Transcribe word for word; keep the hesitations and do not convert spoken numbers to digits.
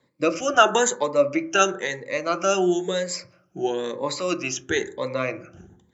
The phone numbers of the victim and another woman's were also displayed online.